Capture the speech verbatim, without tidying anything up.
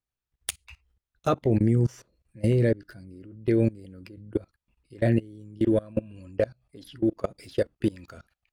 Apple mmyufu naye erabika ng'eruddewo ng'enogeddwa era n'eyingirwamu munda ekiwuka ekya ppinka.